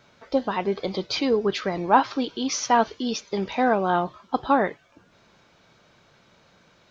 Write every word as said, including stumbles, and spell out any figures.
divided into two which ran roughly east-southeast in parallel, apart.